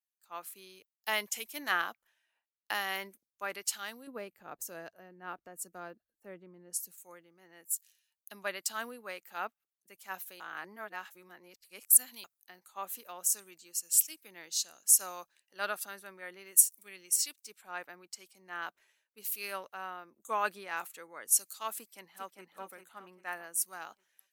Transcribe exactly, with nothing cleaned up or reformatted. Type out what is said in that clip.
coffee, and take a nap. And by the time we wake up, so a, a nap that's about thirty minutes to forty minutes, and by the time we wake up, the caffeine or the and coffee also reduces sleep inertia. So a lot of times when we are really, really sleep deprived and we take a nap, we feel um, groggy afterwards. So coffee can help in overcoming that as well.